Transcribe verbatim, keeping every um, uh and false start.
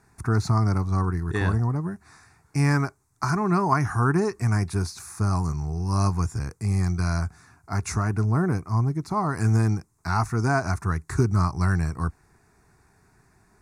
after a song that I was already recording yeah. or whatever. And I don't know, I heard it and I just fell in love with it. And uh, I tried to learn it on the guitar. And then after that, after I could not learn it or